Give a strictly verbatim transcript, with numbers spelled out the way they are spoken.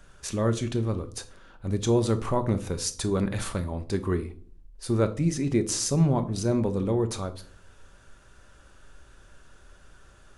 is largely developed, and the jaws are prognathous to an effrayant degree, so that these idiots somewhat resemble the lower types.